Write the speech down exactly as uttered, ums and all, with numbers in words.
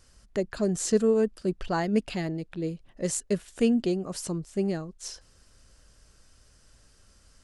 they considerate reply mechanically, as if thinking of something else.